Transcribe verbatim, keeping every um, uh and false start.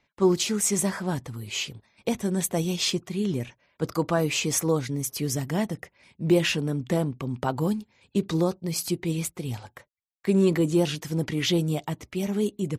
получился захватывающим. Это настоящий триллер, подкупающий сложностью загадок, бешеным темпом погонь и плотностью перестрелок. Книга держит в напряжении от первой и до